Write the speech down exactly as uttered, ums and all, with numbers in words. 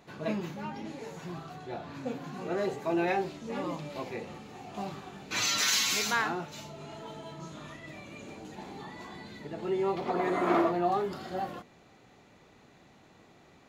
Break. Ya. Terus kau na yan? Okay. Lima. Ah. Kita po ninyo ang kapangyarihan ng Panginoon.